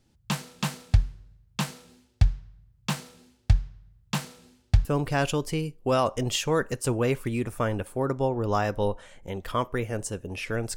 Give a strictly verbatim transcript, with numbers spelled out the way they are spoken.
Film casualty? Well, in short, it's a way for you to find affordable, reliable, and comprehensive insurance